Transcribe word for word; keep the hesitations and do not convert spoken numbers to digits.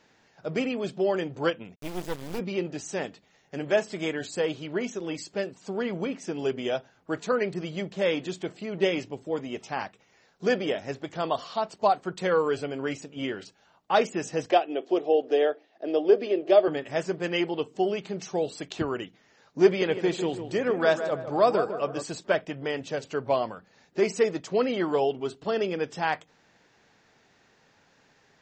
Abidi was born in Britain. He was of Libyan descent, and investigators say he recently spent three weeks in Libya, returning to the U K just a few days before the attack. Libya has become a hotspot for terrorism in recent years. ISIS has gotten a foothold there, and the Libyan government hasn't been able to fully control security. Libyan officials did arrest a brother of the suspected Manchester bomber. They say the twenty-year-old was planning an attack